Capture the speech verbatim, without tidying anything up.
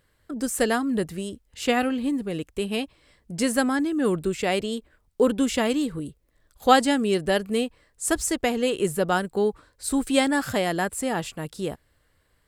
عبدالسلام ندوی شعر الہند میں لکھتے ہیں جس زمانے میں اردو شاعری اردو شاعری ہوئی خواجہ میر درد نے سب سے پہلے اس زبان کو صوفیانہ خیالات سے آشنا کیا۔